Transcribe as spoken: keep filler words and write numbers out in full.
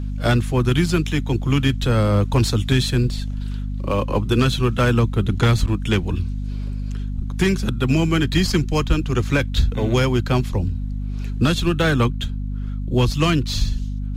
And for the recently concluded uh, consultations uh, of the national dialogue at the grassroots level, things at the moment it is important to reflect uh, where we come from. National dialogue was launched